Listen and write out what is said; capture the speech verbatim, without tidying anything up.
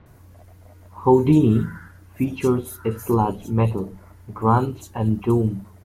"Houdini" features a sludge metal, grunge and doom.